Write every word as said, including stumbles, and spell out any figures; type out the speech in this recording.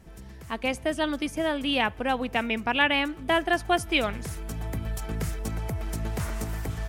Aquesta és la notícia del dia, però avui també en parlarem d'altres qüestions.